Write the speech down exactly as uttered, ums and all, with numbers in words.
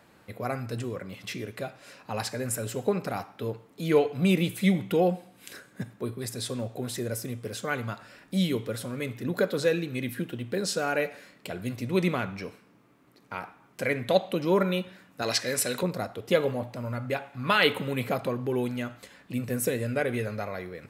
nei quaranta giorni circa alla scadenza del suo contratto, io mi rifiuto, poi queste sono considerazioni personali, ma io personalmente, Luca Toselli, mi rifiuto di pensare che al ventidue di maggio, a trentotto giorni dalla scadenza del contratto, Thiago Motta non abbia mai comunicato al Bologna l'intenzione di andare via e di andare alla Juventus.